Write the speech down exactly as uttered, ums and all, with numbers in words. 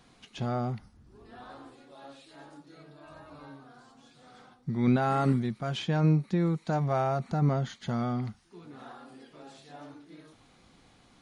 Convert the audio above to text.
cha gunan vipashyanti utava tamascha